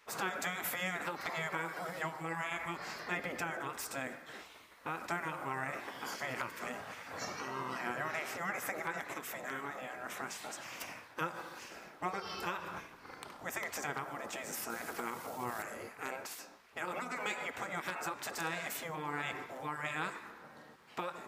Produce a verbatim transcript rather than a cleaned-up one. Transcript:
Don't do it for you and helping you about with your worrying. Well, maybe donuts do. Uh, do not worry, I'll be happy. Oh, yeah, you're already, you're already thinking about your coffee now, aren't you, and refreshments. Uh, well, uh, we're thinking today about what did Jesus say about worry. And, you know, I'm not going to make you put your hands up today if you are a worrier, but